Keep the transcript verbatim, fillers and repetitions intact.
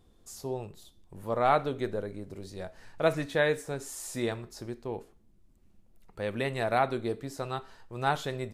Солнцу. В радуге, дорогие друзья, различается семь цветов. Появление радуги описано в нашей